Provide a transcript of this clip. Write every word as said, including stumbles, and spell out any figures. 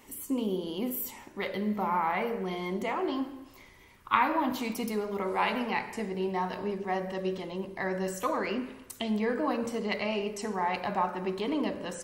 Sneeze, written by Lynn Downey. I want you to do a little writing activity now that we've read the beginning or the story, and you're going today to write about the beginning of the